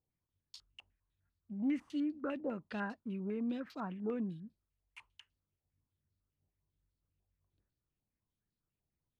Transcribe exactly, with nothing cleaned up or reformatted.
Bísí gbọ́dọ̀ ka ìwé mẹ́fà lónìí